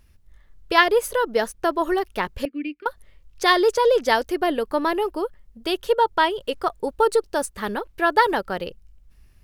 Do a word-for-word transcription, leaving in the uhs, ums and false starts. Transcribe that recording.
ପ୍ୟାରିସ୍‌ର ବ୍ୟସ୍ତବହୁଳ କ୍ୟାଫେଗୁଡ଼ିକ ଚାଲି ଚାଲି ଯାଉଥିବା ଲୋକମାନଙ୍କୁ ଦେଖିବା ପାଇଁ ଏକ ଉପଯୁକ୍ତ ସ୍ଥାନ ପ୍ରଦାନ କରେ।